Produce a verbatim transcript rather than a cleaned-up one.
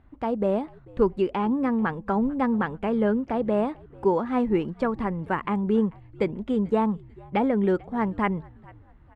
cái bé thuộc dự án ngăn mặn cống, ngăn mặn cái lớn, cái bé của hai huyện Châu Thành và An Biên, tỉnh Kiên Giang đã lần lượt hoàn thành.